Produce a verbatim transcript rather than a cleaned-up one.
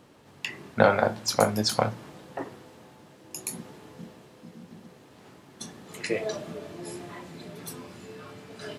No, not this one, this one. Okay.